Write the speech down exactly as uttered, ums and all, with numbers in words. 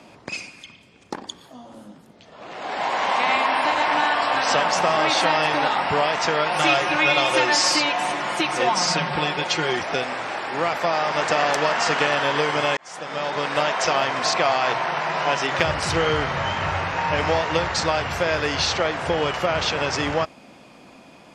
Some stars shine brighter at night than others. It's simply the truth, and Rafael Nadal once again illuminates the Melbourne nighttime sky as he comes through in what looks like fairly straightforward fashion as he won.